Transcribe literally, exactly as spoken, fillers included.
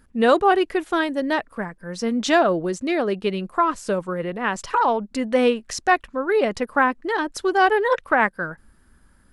Nobody could find the nutcrackers, and Joe was nearly getting cross over it and asked how did they expect Maria to crack nuts without a nutcracker.